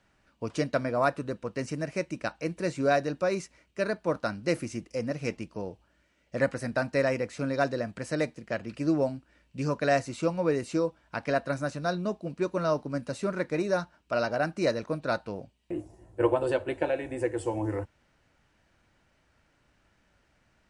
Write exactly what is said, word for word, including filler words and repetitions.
ochenta megavatios de potencia energética en tres ciudades del país que reportan déficit energético. El representante de la dirección legal de la empresa eléctrica, Ricky Dubón, dijo que la decisión obedeció a que la transnacional no cumplió con la documentación requerida para la garantía del contrato. Pero cuando se aplica la ley dice que somos irresponsables.